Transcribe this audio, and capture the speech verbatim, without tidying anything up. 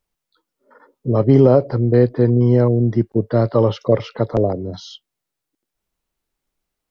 La vila també tenia un diputat a les Corts Catalanes.